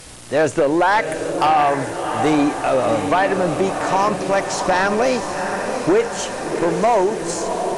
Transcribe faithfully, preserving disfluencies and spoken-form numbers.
There's the lack of the uh, vitamin B complex family, which promotes